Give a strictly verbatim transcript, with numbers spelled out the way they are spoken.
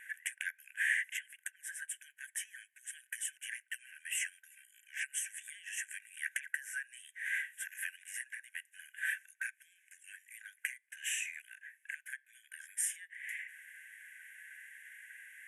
Tu comprends, j'ai envie de commencer cette seconde partie en posant une question directement à monsieur Gabon. Je me souviens, je suis venu il y a quelques années, ça va faire une dizaine d'années maintenant, au Gabon pour une, une enquête sur le traitement des anciens.